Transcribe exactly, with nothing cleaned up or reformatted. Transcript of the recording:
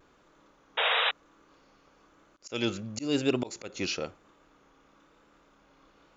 салют сделай sberbox потише